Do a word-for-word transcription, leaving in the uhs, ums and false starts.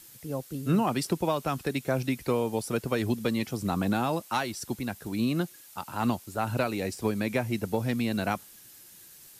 Etiópii. No a vystupoval tam vtedy každý, kto vo svetovej hudbe niečo znamenal, aj skupina Queen a áno, zahrali aj svoj megahit Bohemian Rhapsody.